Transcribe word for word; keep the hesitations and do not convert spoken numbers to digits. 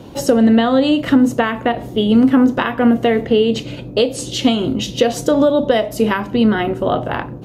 So when the melody comes back, that theme comes back on the third page, it's changed just a little bit, so you have to be mindful of that.